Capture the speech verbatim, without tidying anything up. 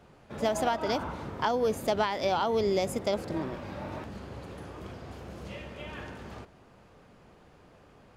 سبعة آلاف أو سبعة أو ستة آلاف وثمانمائة.